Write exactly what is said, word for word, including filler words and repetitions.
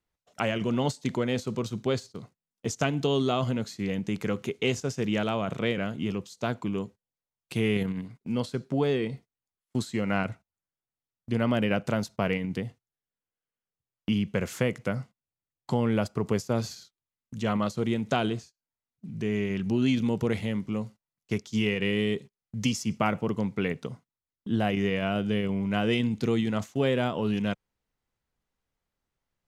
Hay algo gnóstico en eso, por supuesto. Está en todos lados en Occidente y creo que esa sería la barrera y el obstáculo que no se puede fusionar de una manera transparente y perfecta con las propuestas ya más orientales del budismo, por ejemplo, que quiere disipar por completo la idea de un adentro y un afuera o de una